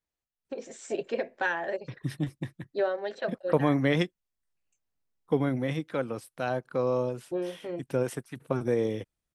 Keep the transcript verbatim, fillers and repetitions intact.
Sí, qué padre. Yo amo el Como en chocolate. México, como en México, los tacos Ujú. y todo ese tipo de,